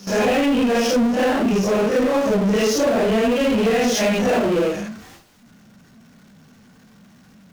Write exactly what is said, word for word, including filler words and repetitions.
Garaien ikasunta Gizarteko Kongreso baliabide dira eskaintza horiek.